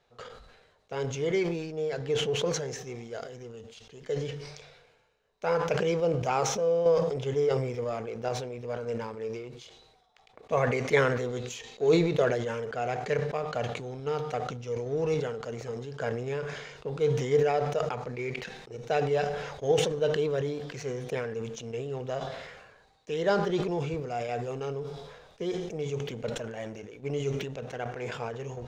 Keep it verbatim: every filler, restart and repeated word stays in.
ਤਾਂ ਜਿਹੜੇ ਵੀ ਨੇ ਅੱਗੇ ਸੋਸ਼ਲ ਸਾਇੰਸ ਦੀ ਵੀ ਆ ਇਹਦੇ ਵਿੱਚ, ਠੀਕ ਹੈ ਜੀ। ਤਾਂ ਤਕਰੀਬਨ ਦਸ ਜਿਹੜੇ ਉਮੀਦਵਾਰ ਨੇ, ਦਸ ਉਮੀਦਵਾਰਾਂ ਦੇ ਨਾਮ ਨੇ ਇਹਦੇ ਵਿੱਚ। ਤੁਹਾਡੇ ਧਿਆਨ ਦੇ ਵਿੱਚ ਕੋਈ ਵੀ ਤੁਹਾਡਾ ਜਾਣਕਾਰ ਆ, ਕਿਰਪਾ ਕਰਕੇ ਉਹਨਾਂ ਤੱਕ ਜ਼ਰੂਰ ਇਹ ਜਾਣਕਾਰੀ ਸਾਂਝੀ ਕਰਨੀ ਆ, ਕਿਉਂਕਿ ਦੇਰ ਰਾਤ ਅਪਡੇਟ ਦਿੱਤਾ ਗਿਆ, ਹੋ ਸਕਦਾ ਕਈ ਵਾਰੀ ਕਿਸੇ ਦੇ ਧਿਆਨ ਦੇ ਵਿੱਚ ਨਹੀਂ ਆਉਂਦਾ। ਤੇਰ੍ਹਾਂ ਤਰੀਕ ਨੂੰ ਹੀ ਬੁਲਾਇਆ ਗਿਆ ਉਹਨਾਂ ਨੂੰ, ਅਤੇ ਨਿਯੁਕਤੀ ਪੱਤਰ ਲੈਣ ਦੇ ਲਈ ਵੀ ਨਿਯੁਕਤੀ ਪੱਤਰ ਆਪਣੇ ਹਾਜ਼ਰ ਹੋ